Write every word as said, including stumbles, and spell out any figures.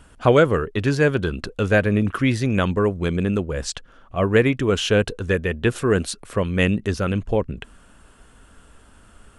However, it is evident that an increasing number of women in the West are ready to assert that their difference from men is unimportant.